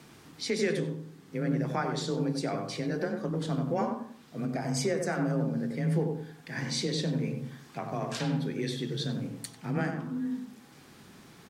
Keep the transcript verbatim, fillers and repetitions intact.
谢谢主，因为你的话语是我们脚前的灯和路上的光。我们感谢赞美我们的天父，感谢圣灵，祷告奉主耶稣基督圣名，阿们。